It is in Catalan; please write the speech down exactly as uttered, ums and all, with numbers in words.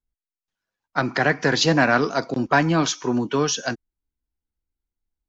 Amb caràcter general acompanya els promotors en